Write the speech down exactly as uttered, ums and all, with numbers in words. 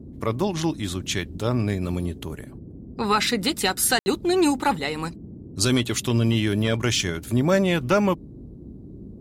продолжил изучать данные на мониторе. Ваши дети абсолютно неуправляемы. Заметив, что на нее не обращают внимания, дама